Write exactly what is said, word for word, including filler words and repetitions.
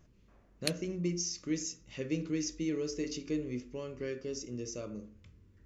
nothing beats having Crispy Roasted Chicken with Prawn Crackers in the summer